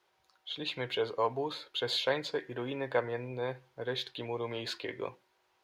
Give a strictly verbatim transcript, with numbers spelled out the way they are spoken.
"Szliśmy przez obóz, przez szańce i ruiny kamienne, resztki muru miejskiego."